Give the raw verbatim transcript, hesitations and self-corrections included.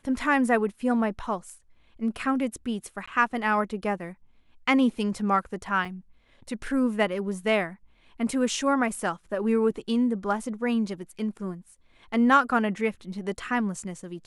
Sometimes I would feel my pulse and count its beats for half an hour together, anything to mark the time, to prove that it was there, and to assure myself that we were within the blessed range of its influence, and not gone adrift into the timelessness of eternity.